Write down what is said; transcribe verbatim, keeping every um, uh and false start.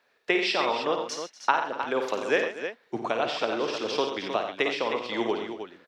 תשע העונות עד לפלייאוף הזה, הוא קלה שלוש שלשות בלבד, תשע עונות יורוליג.